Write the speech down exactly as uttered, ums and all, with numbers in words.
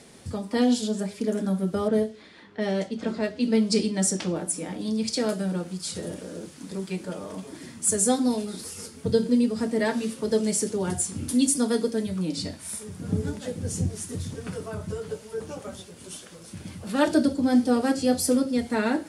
Też, że za chwilę będą wybory i trochę i będzie inna sytuacja. I nie chciałabym robić drugiego sezonu z podobnymi bohaterami w podobnej sytuacji. Nic nowego to nie wniesie. Warto dokumentować i absolutnie tak.